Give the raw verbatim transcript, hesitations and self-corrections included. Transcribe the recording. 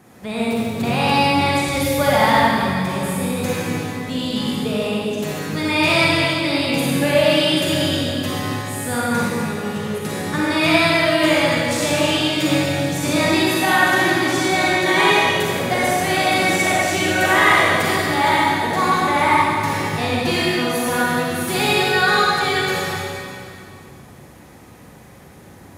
Man, man, that's just what I've been missing these days, when everything is crazy. Some things I'm never ever changing. Silly stars in the champagne, best friend set you right. Took that, want that, and beautiful song you sing along to.